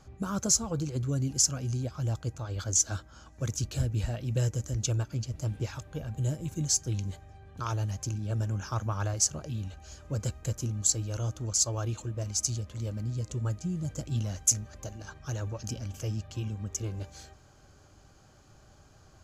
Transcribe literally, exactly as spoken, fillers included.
مع تصاعد العدوان الإسرائيلي على قطاع غزة وارتكابها إبادة جماعية بحق أبناء فلسطين، أعلنت اليمن الحرب على إسرائيل ودكت المسيرات والصواريخ البالستية اليمنية مدينة إيلات المحتلة على بعد ألفي كيلومتر